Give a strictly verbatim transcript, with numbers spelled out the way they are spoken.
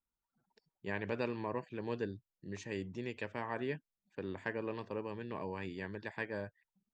يعني بدل ما اروح لموديل مش هيديني كفاءة عالية في الحاجة اللي انا طالبها منه، او هيعمل لي حاجة